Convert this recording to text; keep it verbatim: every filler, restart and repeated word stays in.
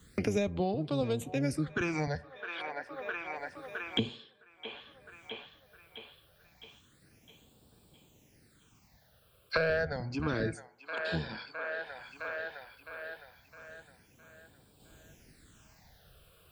Mas é bom, pelo menos você teve a surpresa, né? Surpresa, né? Surpresa, né? Surpresa. É, não, demais. É, não, demais. É, não, demais. É, não, demais.